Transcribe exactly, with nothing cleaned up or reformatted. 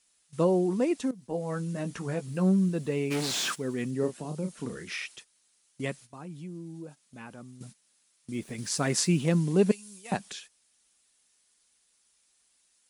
though later born than to have known the days wherein your father flourished. Yet by you, madam, methinks I see him living yet.